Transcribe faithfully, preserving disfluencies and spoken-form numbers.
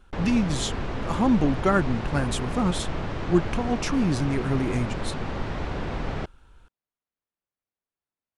These humble garden plants with us were tall trees in the early ages.